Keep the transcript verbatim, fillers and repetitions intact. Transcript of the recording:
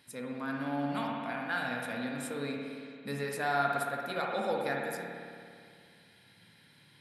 ser humano no, para nada, o sea, yo no soy desde esa perspectiva. Ojo, que antes